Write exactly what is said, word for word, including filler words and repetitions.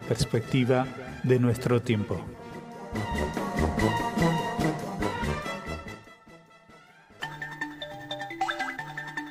perspectiva de nuestro tiempo.